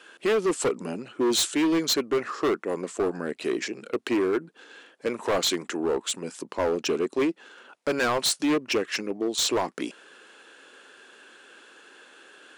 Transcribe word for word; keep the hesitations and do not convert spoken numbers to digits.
Here the footman, whose feelings had been hurt on the former occasion, appeared, and crossing to Rokesmith apologetically, announced the objectionable sloppy.